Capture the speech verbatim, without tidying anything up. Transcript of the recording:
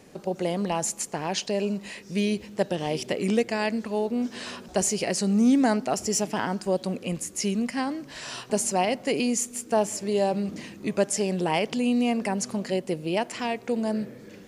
Problemlast darstellen wie der Bereich der illegalen Drogen, dass sich also niemand aus dieser Verantwortung entziehen kann. Das Zweite ist, dass wir über zehn Leitlinien ganz konkrete Werthaltungen